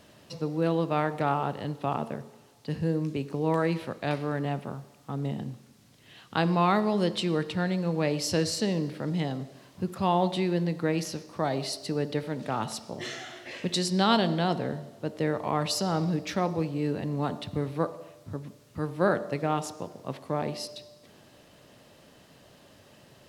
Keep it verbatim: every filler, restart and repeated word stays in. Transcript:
the will of our God and Father, to whom be glory forever and ever. Amen. I marvel that you are turning away so soon from him who called you in the grace of Christ to a different gospel, which is not another, but there are some who trouble you and want to pervert, per, pervert the gospel of Christ.